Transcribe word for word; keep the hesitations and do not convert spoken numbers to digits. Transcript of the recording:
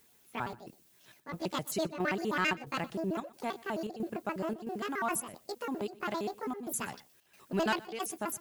Friday. O aplicativo é mapeado para quem não quer cair em propaganda enganosa e também para economizar. O melhor preço faz